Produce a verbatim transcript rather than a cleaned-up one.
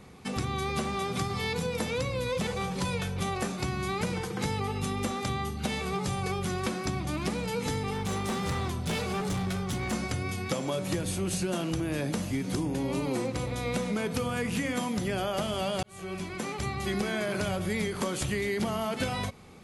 Τα μάτια σου σαν με κοιτούν, με το Αιγαίο μοιάζουν, τη μέρα δίχως κύματα